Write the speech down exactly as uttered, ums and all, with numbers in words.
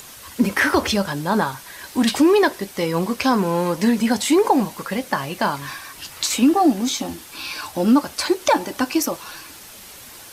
근데 그거 기억 안 나나? 우리 국민학교 때 연극하면 늘 네가 주인공 먹고 그랬다 아이가? 주인공은 무슨? 엄마가 절대 안 됐다 해서